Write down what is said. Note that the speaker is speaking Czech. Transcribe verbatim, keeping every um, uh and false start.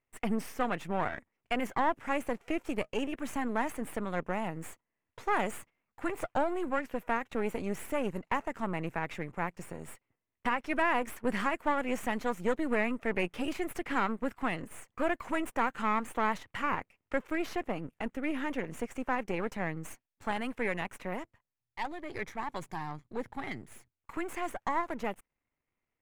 and so much more. And is all priced at fifty to eighty percent less than similar brands. Plus, Quince only works with factories that use safe and ethical manufacturing practices. Pack your bags with high-quality essentials you'll be wearing for vacations to come with Quince. Go to quince.com slash pack for free shipping and three hundred sixty-five day returns. Planning for your next trip? Elevate your travel style with Quince. Quince has all the jet